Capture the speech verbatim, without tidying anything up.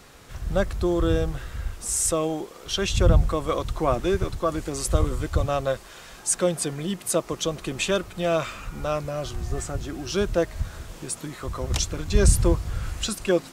na którym są sześcioramkowe odkłady. Odkłady te zostały wykonane z końcem lipca, początkiem sierpnia na nasz w zasadzie użytek. Jest tu ich około czterdziestu. Wszystkie